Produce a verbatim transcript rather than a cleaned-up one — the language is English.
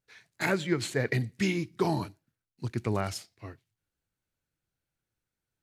as you have said, and be gone. Look at the last part.